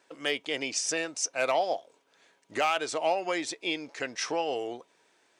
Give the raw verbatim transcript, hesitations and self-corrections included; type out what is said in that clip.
make any sense at all. God is always in control